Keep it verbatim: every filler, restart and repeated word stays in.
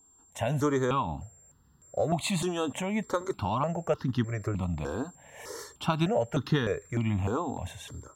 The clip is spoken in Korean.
잔소리해요. 어묵 씻으면 쫄깃한 게 덜한 것 같은 기분이 들던데 차디는 어떻게 요리를 해요? 하셨습니다.